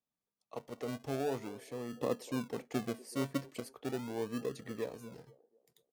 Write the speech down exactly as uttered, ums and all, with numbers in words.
A potem położył się i patrzył porczywie w sufit, przez który było widać gwiazdy.